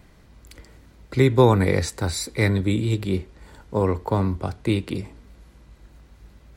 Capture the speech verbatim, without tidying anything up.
Pli bone estas enviigi, ol kompatigi.